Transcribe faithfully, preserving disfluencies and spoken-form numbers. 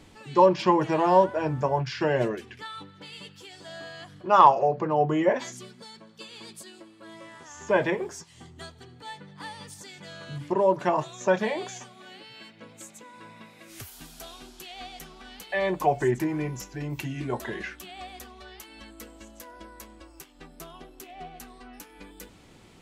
Don't show it around and don't share it. Now open O B S, Settings, Broadcast Settings, and copy it in in Stream Key location.